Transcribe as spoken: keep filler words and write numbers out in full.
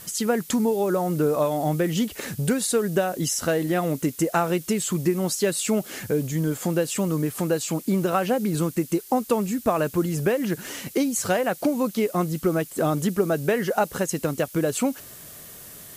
Festival Tomorrowland en Belgique. Deux soldats israéliens ont été arrêtés sous dénonciation d'une fondation nommée Fondation Indrajab. Ils ont été entendus par la police belge et Israël a convoqué un diplomate, un diplomate belge après cette interpellation.